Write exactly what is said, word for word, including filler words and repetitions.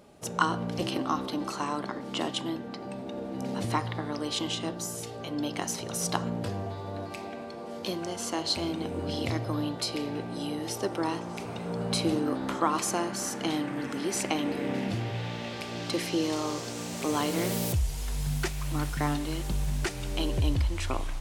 It's up, it can often cloud our judgment, affect our relationships, and make us feel stuck. In this session, we are going to use the breath to process and release anger, to feel lighter, more grounded, and in control.